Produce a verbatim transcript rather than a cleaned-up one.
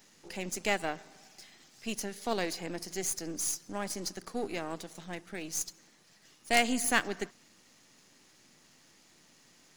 came together, Peter followed him at a distance, right into the courtyard of the high priest. There he sat with the